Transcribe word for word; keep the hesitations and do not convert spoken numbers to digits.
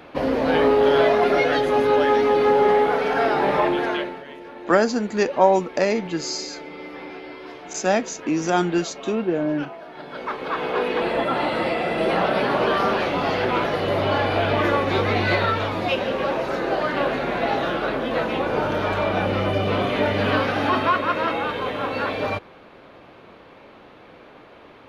Presently, old age sex is understood and